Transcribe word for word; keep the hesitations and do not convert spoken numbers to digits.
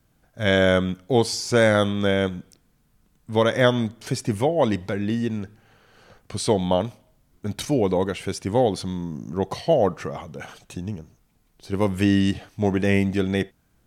Eh, och sen eh, var det en festival i Berlin på sommaren. En två dagars festival som Rock Hard tror jag hade, tidningen. Så det var vi, Morbid Angel,